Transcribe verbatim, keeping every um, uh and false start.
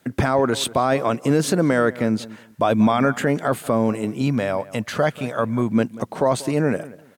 power to spy on innocent Americans by monitoring our phone and email and tracking our movement across the internet.